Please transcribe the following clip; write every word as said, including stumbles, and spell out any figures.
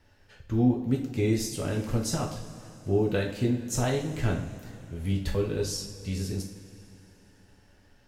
du mitgehst zu einem Konzert, wo dein Kind zeigen kann, wie toll es dieses Instrument